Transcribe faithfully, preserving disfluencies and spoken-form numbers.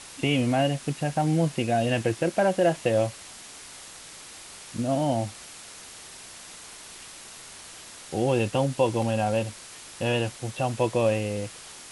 Sí, mi madre escucha esa música, y en especial para hacer aseo. No, uy, de todo un poco, mira, a ver, a ver, escucha un poco. Eh,